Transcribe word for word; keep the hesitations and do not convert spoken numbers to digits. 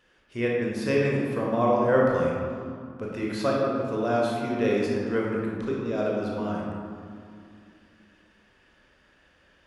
He had been saving it for a model airplane, but the excitement of the last few days had driven it completely out of his mind.